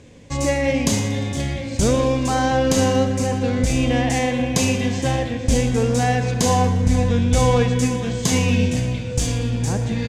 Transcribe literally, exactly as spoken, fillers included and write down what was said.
So my love Katharina and me decided to take a last walk through the noise to the sea. Not to